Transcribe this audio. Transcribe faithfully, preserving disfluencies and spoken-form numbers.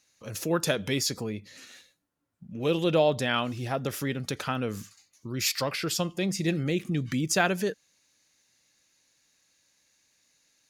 And Fortet basically whittled it all down. He had the freedom to kind of restructure some things. He didn't make new beats out of it.